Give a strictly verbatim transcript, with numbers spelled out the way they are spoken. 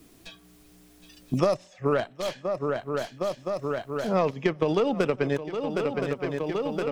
The threat, the threat, the threat, the threat. I'll give a little bit of an, a little bit of an, a little bit of